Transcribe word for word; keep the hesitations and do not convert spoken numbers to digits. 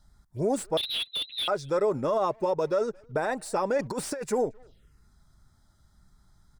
હું સ્પષ્ટ વ્યાજ દરો ન આપવા બદલ બેંક સામે ગુસ્સે છું.